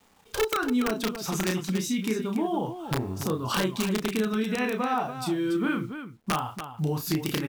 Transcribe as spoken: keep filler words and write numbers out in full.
登山にはちょっとさすがに厳しいけれども、うん、そのハイキング的なノリであれば十分、まあ、防水的な